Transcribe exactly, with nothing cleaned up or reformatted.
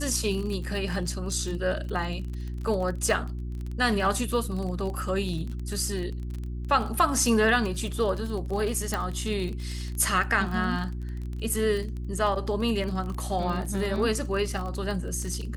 事情你可以很诚实的来跟我讲，那你要去做什么我都可以就是放放心的让你去做，就是我不会一直想要去查岗啊、嗯、一直你知道夺命连环 call 啊之类的、嗯、我也是不会想要做这样子的事情。